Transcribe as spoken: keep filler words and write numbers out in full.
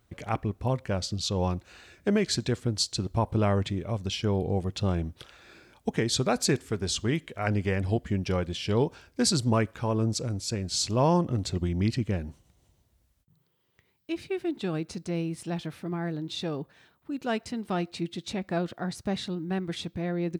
like Apple Podcasts and so on, it makes a difference to the popularity of the show over time. Okay, so that's it for this week. And again, hope you enjoyed the show. This is Mike Collins and saying slán until we meet again. If you've enjoyed today's Letter from Ireland show, we'd like to invite you to check out our special membership area, the